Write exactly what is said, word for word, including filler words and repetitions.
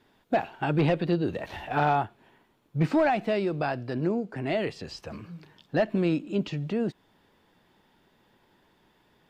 Well, I'll be happy to do that. Uh, before I tell you about the new Canary system, let me introduce